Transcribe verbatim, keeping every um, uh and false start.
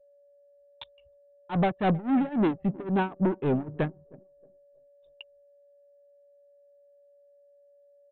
Abacha bụ nri a na-esite n'akpụ enweta.